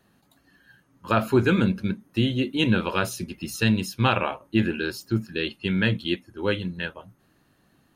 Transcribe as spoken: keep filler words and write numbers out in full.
Ɣef udem n tmetti i nebɣa seg disan-is merra, idles, tutlayt, timagit d wayen-nniḍen.